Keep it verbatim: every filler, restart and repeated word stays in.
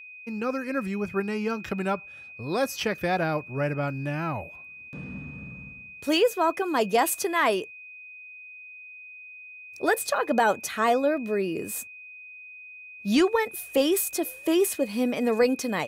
Another interview with Renee Young coming up. Let's check that out right about now. Please welcome my guest tonight. Let's talk about Tyler Breeze. You went face to face with him in the ring tonight.